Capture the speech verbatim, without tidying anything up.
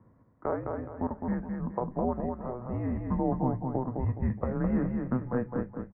Cai por vezes a bone fazia e plomo por vidi alies filmetoj.